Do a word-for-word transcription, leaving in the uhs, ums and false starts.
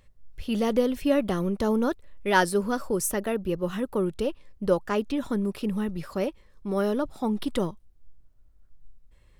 ফিলাডেলফিয়াৰ ডাউনটাউনত ৰাজহুৱা শৌচাগাৰ ব্যৱহাৰ কৰোঁতে ডকাইতিৰ সন্মুখীন হোৱাৰ বিষয়ে মই অলপ শংকিত।